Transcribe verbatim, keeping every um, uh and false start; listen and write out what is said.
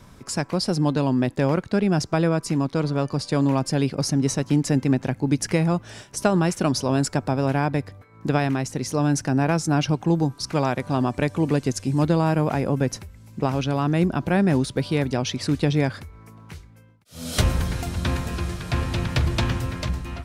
Texaco sa s modelom Meteor, ktorý má spaľovací motor s veľkosťou nula celá osem centimetra kubického, stal majstrom Slovenska Pavel Rábek. Dvaja majstri Slovenska naraz z nášho klubu. Skvelá reklama pre klub leteckých modelárov aj obec. Blahoželáme im a prajeme úspechy aj v ďalších súťažiach.